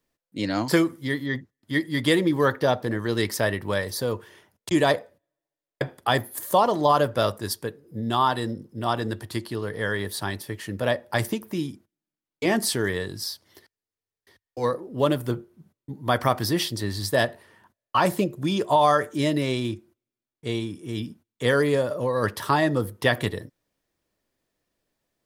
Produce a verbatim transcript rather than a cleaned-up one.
you know? So you're, you're, you're, you're getting me worked up in a really excited way. So dude, I, I've thought a lot about this, but not in, not in the particular area of science fiction. But I, I think the answer is, or one of the, my propositions is, is that I think we are in a, a, a area or a time of decadence